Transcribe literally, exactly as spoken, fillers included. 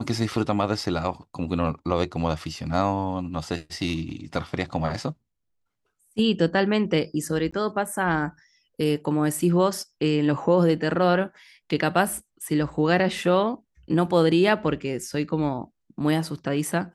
que se disfruta más de ese lado, como que uno lo ve como de aficionado, no sé si te referías como a eso. Sí, totalmente. Y sobre todo pasa, eh, como decís vos, eh, en los juegos de terror, que capaz si los jugara yo no podría porque soy como muy asustadiza.